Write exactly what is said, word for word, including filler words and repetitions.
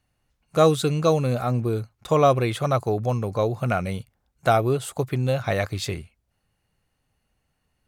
गावजों गावनो आंबो थलाब्रै सनाखौ बन्दकआव होनानै दाबो सुख'फिन्नो हायाखैसै।